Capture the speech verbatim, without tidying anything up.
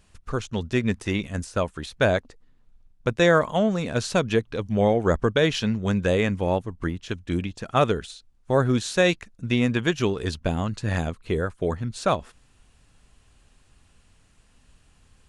personal dignity and self-respect, but they are only a subject of moral reprobation when they involve a breach of duty to others, for whose sake the individual is bound to have care for himself.